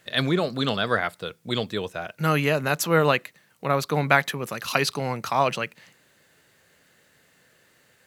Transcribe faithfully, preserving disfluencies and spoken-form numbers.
And we don't we don't ever have to, we don't deal with that. No, yeah, and that's where, like, when I was going back to with, like, high school and college, like,